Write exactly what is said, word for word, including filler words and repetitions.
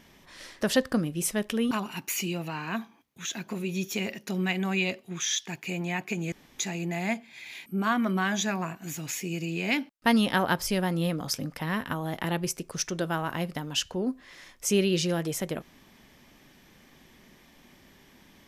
To všetko mi vysvetlí. Al-Absijová, už ako vidíte, to meno je už také nejaké nezvyčajné. Mám manžela zo Sýrie. Pani Al-Absijová nie je moslimka, ale arabistiku študovala aj v Damašku. V Sýrii žila desať rokov.